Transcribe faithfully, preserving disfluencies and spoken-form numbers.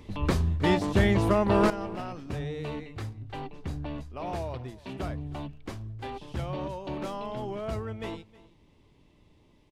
These chains from around my leg, Lord, these stripes, they sure don't worry me.